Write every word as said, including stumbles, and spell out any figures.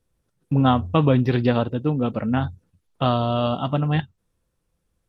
mengapa banjir Jakarta tuh nggak pernah eh, apa namanya